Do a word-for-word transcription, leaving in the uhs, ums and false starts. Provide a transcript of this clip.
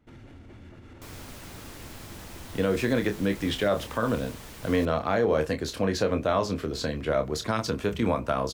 You know, if you're going to get make these jobs permanent, I mean, uh, Iowa, I think, is twenty-seven thousand for the same job. Wisconsin, fifty-one thousand.